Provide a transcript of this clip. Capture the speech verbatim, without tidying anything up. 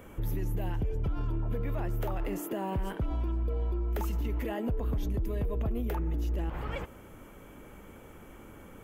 Звезда, выбивай сто и ста. Тысячи реально похож для твоего парня мечта.